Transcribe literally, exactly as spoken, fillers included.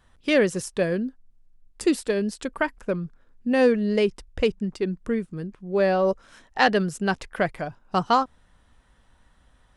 Here is a stone. Two stones to crack them. No late patent improvement. Well, Adam's nutcracker. Ha ha.